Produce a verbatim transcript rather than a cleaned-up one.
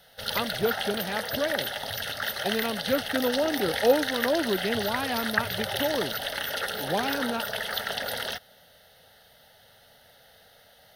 I'm just going to have prayer. And then I'm just going to wonder over and over again why I'm not victorious. Why I'm not